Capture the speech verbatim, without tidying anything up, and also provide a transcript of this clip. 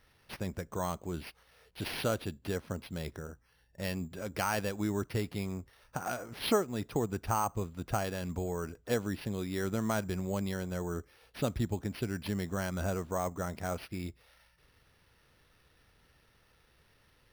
think that Gronk was just such a difference maker and a guy that we were taking uh, certainly toward the top of the tight end board every single year. There might have been one year in there where some people considered Jimmy Graham ahead of Rob Gronkowski.